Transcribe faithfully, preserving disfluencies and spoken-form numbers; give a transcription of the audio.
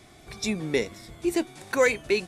Could you miss? He's a great big